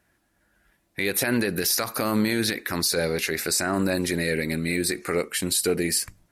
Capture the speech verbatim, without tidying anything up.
He attended the Stockholm Music Conservatory for sound engineering and music production studies.